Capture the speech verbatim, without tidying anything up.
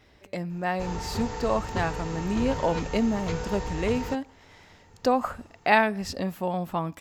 In mijn zoektocht naar een manier om in mijn drukke leven toch ergens een vorm van